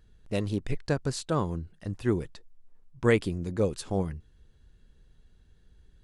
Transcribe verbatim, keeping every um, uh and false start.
Then he picked up a stone and threw it, breaking the goat's horn.